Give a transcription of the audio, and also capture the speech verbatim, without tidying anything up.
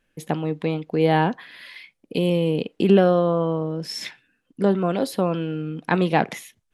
está muy bien cuidada. Eh, y los, los monos son amigables.